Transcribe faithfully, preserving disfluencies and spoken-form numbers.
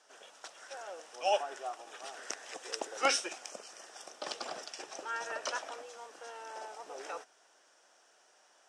Door. Rustig. Maar er uh, vraagt van niemand uh, wat op geld.